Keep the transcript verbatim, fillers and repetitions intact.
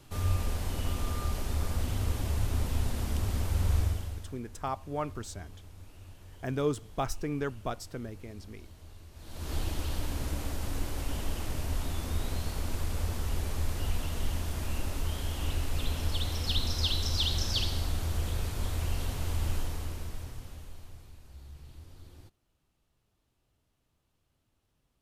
Between the top one percent and those busting their butts to make ends meet.